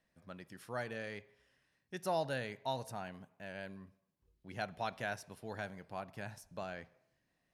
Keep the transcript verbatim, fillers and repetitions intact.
Monday through Friday. It's all day, all the time. And we had a podcast before having a podcast by